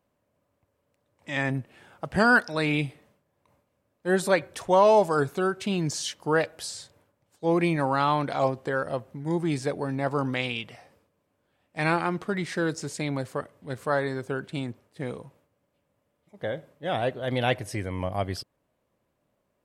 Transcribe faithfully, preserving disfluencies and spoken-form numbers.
And apparently there's like twelve or thirteen scripts floating around out there of movies that were never made. And I'm pretty sure it's the same with with Friday the thirteenth, too. Okay. Yeah, I, I mean, I could see them, obviously.